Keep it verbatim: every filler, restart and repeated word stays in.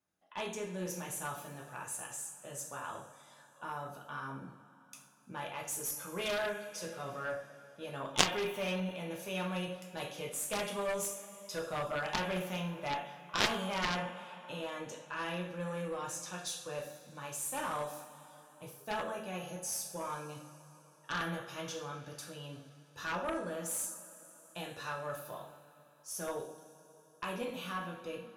I did lose myself in the process as well of um, my ex's career took over, you know, everything in the family. My kids' schedules took over everything that I had, and I really lost touch with myself. I felt like I had swung on a pendulum between powerless and powerful. So I didn't have a big